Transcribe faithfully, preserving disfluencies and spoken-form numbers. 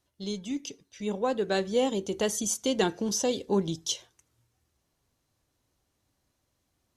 Les ducs puis rois de Bavière étaient assistés d'un conseil aulique.